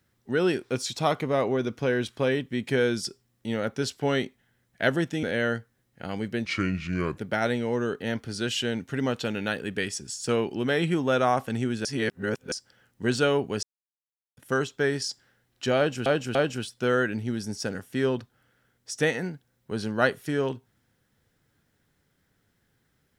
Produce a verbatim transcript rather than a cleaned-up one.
really, let's talk about where the players played, because, you know, at this point, everything there, um, we've been changing up the batting order and position pretty much on a nightly basis. So LeMahieu led off, and he was here. Rizzo was first base. Judge was, Judge was Judge was third, and he was in center field. Stanton was in right field.